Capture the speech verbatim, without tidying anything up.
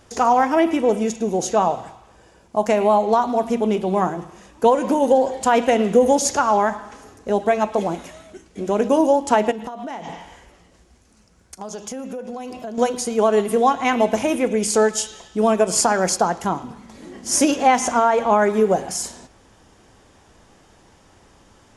Scholar, how many people have used Google Scholar? Okay, well, a lot more people need to learn. Go to Google, type in Google Scholar, it'll bring up the link. You can go to Google, type in PubMed. Those are two good link, uh, links that you ought to, if you want animal behavior research, you want to go to Cyrus dot com. C S I R U S.